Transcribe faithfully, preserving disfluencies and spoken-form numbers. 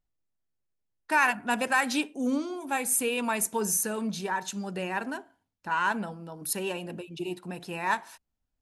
Cara, na verdade, um vai ser uma exposição de arte moderna, tá? Não, não sei ainda bem direito como é que é.